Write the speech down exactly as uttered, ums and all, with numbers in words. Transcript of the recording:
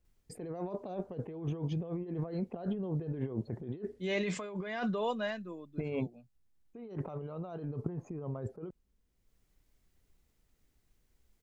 Ele vai voltar, vai ter o jogo de novo e ele vai entrar de novo dentro do jogo, você acredita? E ele foi o ganhador, né, do, do Sim. jogo. Sim, ele tá milionário, ele não precisa mais pelo...